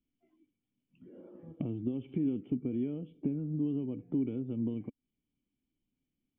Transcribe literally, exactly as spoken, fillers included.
Els dos pisos superiors tenen dues obertures amb balcons.